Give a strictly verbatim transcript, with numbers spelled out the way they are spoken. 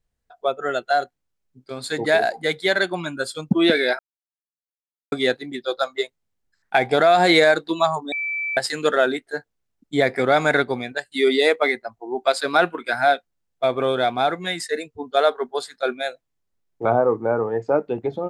las cuatro de la tarde. Entonces Ok. ya, ya aquí a recomendación tuya, que, que ya te invitó también, ¿a qué hora vas a llegar tú más o menos, haciendo realista? ¿Y a qué hora me recomiendas que yo llegue para que tampoco pase mal? Porque, ajá, para programarme y ser impuntual a propósito al menos. Claro, claro, exacto. Es que son